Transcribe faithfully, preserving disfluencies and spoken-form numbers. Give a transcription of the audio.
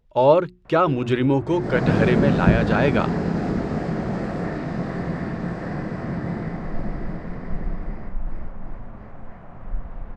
اور کیا مجرموں کو کٹہرے میں لایا جائے گا؟